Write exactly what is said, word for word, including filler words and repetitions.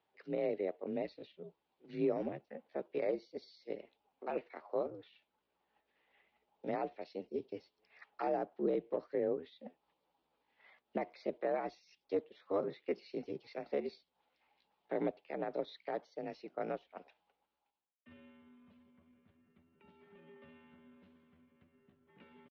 εκ μέρη από μέσα σου βιώματα τα οποία είσαι σε αλφα χώρους, με αλφα συνθήκες, αλλά που υποχρεούσε να ξεπεράσεις και τους χώρους και τις συνθήκες αν θέλεις πραγματικά να δώσεις κάτι σε ένα σύγχρονο σου άνθρωπο.